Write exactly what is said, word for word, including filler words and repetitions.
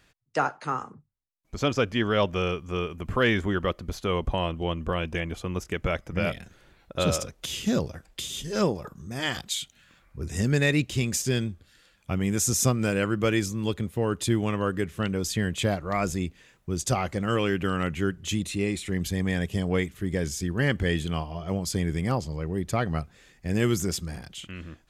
dot com. But since I derailed the, the, the praise we were about to bestow upon one Bryan Danielson, let's get back to that. Man, just uh, a killer, killer match with him and Eddie Kingston. I mean, this is something that everybody's looking forward to. One of our good friendos here in chat, Rozzy, was talking earlier during our G T A stream saying, man, I can't wait for you guys to see Rampage and all. I won't say anything else. I was like, what are you talking about? And there was this match. Mm-hmm.